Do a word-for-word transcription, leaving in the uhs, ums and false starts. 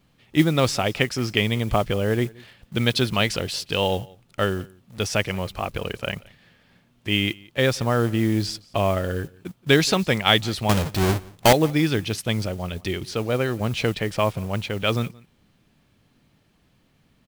Even though Sidekicks is gaining in popularity, the Mitch's mics are still are the second most popular thing. The A S M R reviews are, there's something I just want to do. All of these are just things I want to do. So whether one show takes off and one show doesn't,